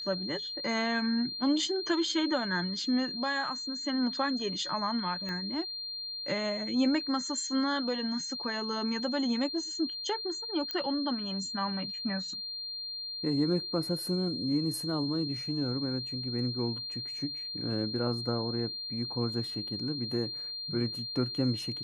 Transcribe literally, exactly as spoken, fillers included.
yapılabilir. Ee, onun dışında tabii şey de önemli. Şimdi bayağı aslında senin mutfağın geniş alan var yani. Ee, yemek masasını böyle nasıl koyalım ya da böyle yemek masasını tutacak mısın yoksa onu da mı yenisini almayı düşünüyorsun? Ya yemek masasının yenisini almayı düşünüyorum. Evet, çünkü benimki oldukça küçük. Ee, biraz daha oraya büyük olacak şekilde. Bir de böyle dikdörtgen bir şekilde